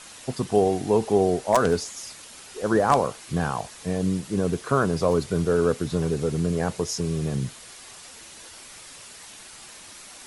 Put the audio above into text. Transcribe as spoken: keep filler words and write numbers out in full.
multiple local artists every hour now. And, you know, the Current has always been very representative of the Minneapolis scene, and